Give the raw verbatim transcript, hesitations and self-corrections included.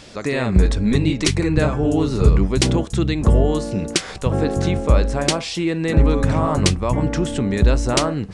sagt der mit Mini-Dick in der Hose. Du willst hoch zu den Großen, doch fällst tiefer als Heihachi in den Vulkan. Und warum tust du mir das an?